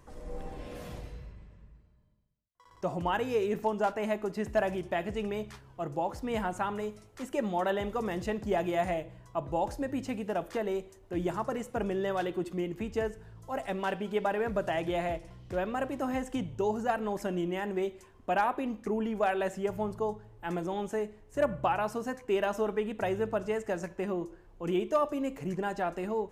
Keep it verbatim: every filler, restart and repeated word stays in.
तो हमारे ये ईयरफोन्स आते हैं कुछ इस तरह की पैकेजिंग में और बॉक्स में यहाँ सामने इसके मॉडल नेम को मेंशन किया गया है। अब बॉक्स में पीछे की तरफ चले तो यहाँ पर इस पर मिलने वाले कुछ मेन फीचर्स और एमआरपी के बारे में बताया गया है। तो एमआरपी तो है इसकी दो हज़ार नौ सौ निन्यानवे, पर आप इन ट्रूली वायरलेस ईयरफोन्स को अमेजोन से सिर्फ बारह सौ से तेरह सौ रुपये की प्राइस में परचेज कर सकते हो। और यही तो आप इन्हें खरीदना चाहते हो